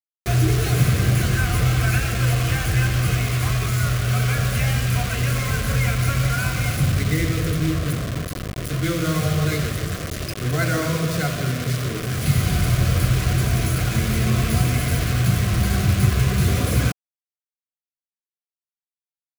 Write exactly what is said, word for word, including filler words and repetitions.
They gave us the blueprint to build our own legacy, to write our own chapter in the story.